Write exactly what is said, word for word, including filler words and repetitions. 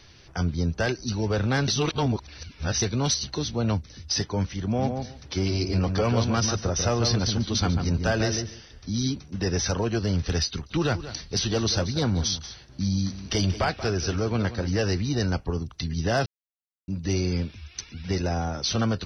ambiental y gobernanza. Los diagnósticos, bueno, se confirmó que en lo que vamos más atrasados en asuntos ambientales y de desarrollo de infraestructura, eso ya lo sabíamos, y que impacta desde luego en la calidad de vida, en la productividad de, de la zona metropolitana.